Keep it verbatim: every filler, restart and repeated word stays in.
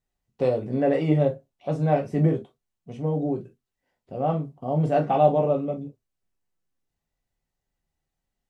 طيب ان الاقيها بحيث انها سبيرتو مش موجوده. تمام، هقوم سالت عليها بره المبنى.